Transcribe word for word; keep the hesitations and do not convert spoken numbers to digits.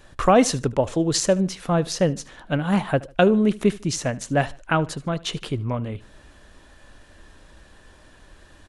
Price of the bottle was seventy-five cents and I had only fifty cents left out of my chicken money.